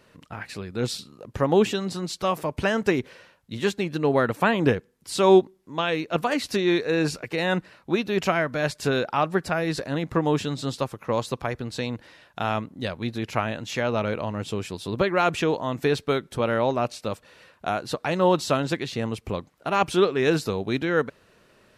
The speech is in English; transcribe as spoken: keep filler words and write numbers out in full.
Actually, there's promotions and stuff aplenty. You just need to know where to find it. So my advice to you is, again, we do try our best to advertise any promotions and stuff across the piping scene. Um, yeah, we do try and share that out on our socials. So the Big Rab Show on Facebook, Twitter, all that stuff. Uh, so I know it sounds like a shameless plug. It absolutely is, though. We do our best.